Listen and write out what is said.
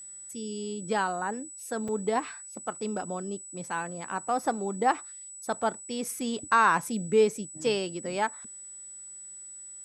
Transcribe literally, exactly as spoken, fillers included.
Si jalan semudah seperti Mbak Monik misalnya, atau semudah seperti si A, si B, si C gitu ya.